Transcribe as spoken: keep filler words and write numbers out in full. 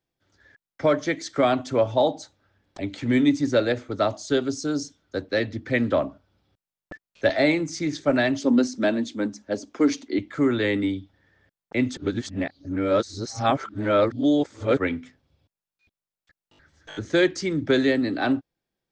Projects grind to a halt, and communities are left without services that they depend on. The A N C's financial mismanagement has pushed Ekurhuleni into the brink. The thirteen billion dollars in